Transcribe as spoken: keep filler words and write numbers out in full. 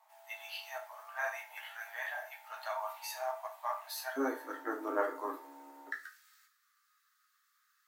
dirigida por Vladimir Rivera y protagonizada por Pablo Cerda y Fernando Larcón.